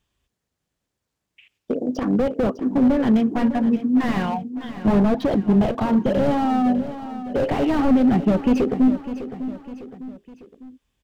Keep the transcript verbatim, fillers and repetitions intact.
Chị cũng chẳng biết được, cũng không biết là nên quan tâm như thế nào. Ngồi nói chuyện thì mẹ con dễ, ơ, dễ cãi nhau nên là nhiều khi chị cũng